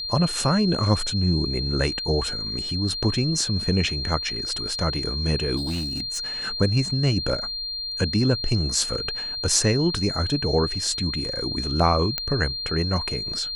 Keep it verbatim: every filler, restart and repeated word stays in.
On a fine afternoon in late autumn he was putting some finishing touches to a study of meadow weeds when his neighbour, Adela Pingsford, assailed the outer door of his studio with loud peremptory knockings.